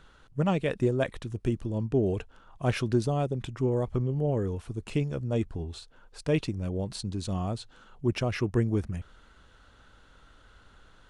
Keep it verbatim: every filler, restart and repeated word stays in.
When I get the elect of the people on board, I shall desire them to draw up a memorial for the King of Naples, stating their wants and desires, which I shall bring with me.